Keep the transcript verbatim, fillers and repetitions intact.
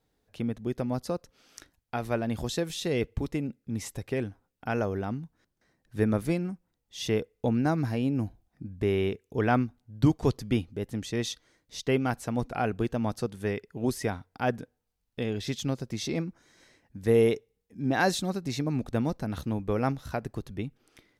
להקים את ברית המועצות, אבל אני חושב שפוטין מסתכל על העולם ומבין שאומנם היינו בעולם דו-קוטבי, בעצם שיש שתי מעצמות על ברית המועצות ורוסיה עד ראשית שנות ה-תשעים, ומאז שנות ה-תשעים המוקדמות אנחנו בעולם חד-קוטבי,